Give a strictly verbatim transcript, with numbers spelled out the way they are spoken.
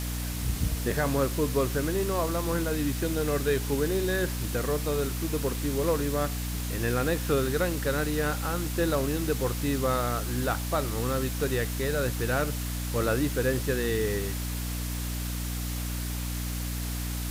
Dejamos el fútbol femenino, hablamos en la división de honor de juveniles, derrota del Club Deportivo La Oliva en el anexo del Gran Canaria ante la Unión Deportiva Las Palmas, una victoria que era de esperar por la diferencia de